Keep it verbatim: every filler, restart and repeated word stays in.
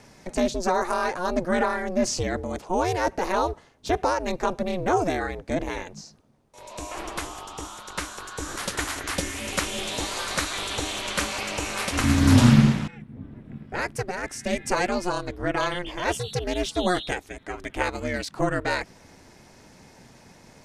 Expectations are high on the gridiron this year, but with Hoyne at the helm, Chip Otten and company know they are in good hands. Back-to-back state titles on the gridiron hasn't diminished the work ethic of the Cavaliers quarterback.